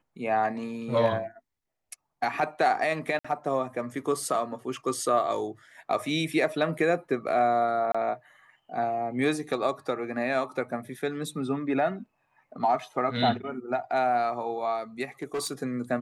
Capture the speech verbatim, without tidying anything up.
يعني اه حتى ايا كان، حتى هو كان في قصه او ما فيهوش قصه، او او في في افلام كده بتبقى ميوزيكال اكتر وغنائيه اكتر. كان في فيلم اسمه زومبي لاند، ما اعرفش اتفرجت عليه امم ولا لا. هو بيحكي قصه ان كان